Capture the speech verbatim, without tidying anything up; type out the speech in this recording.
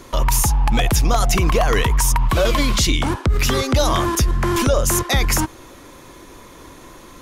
Ups mit Martin Garrix, Avicii, Klingant plus X